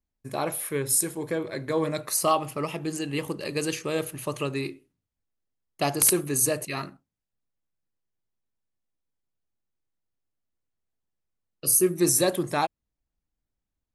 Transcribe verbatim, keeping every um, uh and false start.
انت عارف في الصيف وكده بيبقى الجو هناك صعب، فالواحد بينزل ياخد اجازة شوية في الفترة دي بتاعت الصيف بالذات يعني. الصيف بالذات، وانت عارف.